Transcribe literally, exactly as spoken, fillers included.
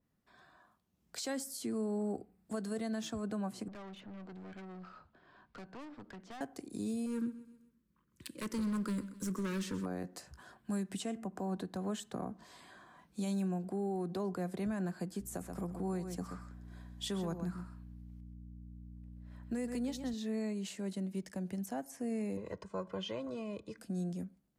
К счастью, во дворе нашего дома всегда очень много дворовых котов и котят, и это немного сглаживает мою печаль по поводу того, что я не могу долгое время находиться в кругу этих животных. Ну и, конечно же, еще один вид компенсации — это воображение и книги.